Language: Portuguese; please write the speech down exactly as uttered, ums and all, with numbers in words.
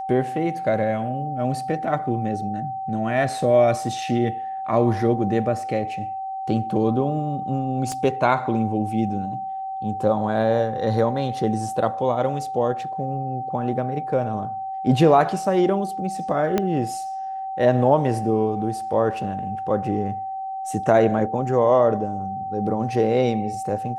Perfeito, cara. É um, é um espetáculo mesmo, né? Não é só assistir ao jogo de basquete. Tem todo um, um espetáculo envolvido, né? Então, é, é realmente, eles extrapolaram o esporte com, com a Liga Americana lá. E de lá que saíram os principais é, nomes do, do esporte, né? A gente pode citar aí Michael Jordan, LeBron James, Stephen